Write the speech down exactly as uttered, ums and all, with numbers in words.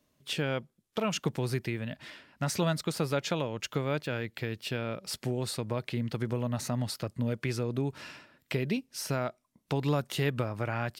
trošku pozitívne. Na Slovensku sa začalo očkovať, aj keď spôsob, akým to by bolo na samostatnú epizódu. Kedy sa podľa teba vráti